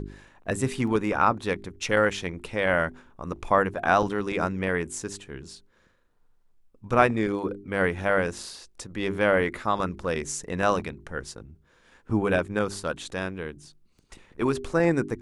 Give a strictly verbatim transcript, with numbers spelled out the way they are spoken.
as if he were the object of cherishing care on the part of elderly unmarried sisters. But I knew Mary Harris to be a very commonplace, inelegant person, who would have no such standards. It was plain that the